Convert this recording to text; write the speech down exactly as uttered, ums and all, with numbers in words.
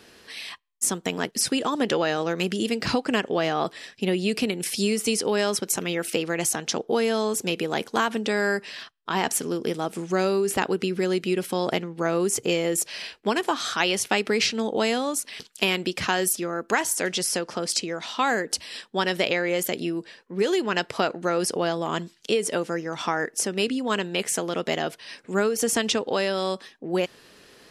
something like sweet almond oil, or maybe even coconut oil. You know, you can infuse these oils with some of your favorite essential oils, maybe like lavender. I absolutely love rose. That would be really beautiful. And rose is one of the highest vibrational oils. And because your breasts are just so close to your heart, one of the areas that you really want to put rose oil on is over your heart. So maybe you want to mix a little bit of rose essential oil with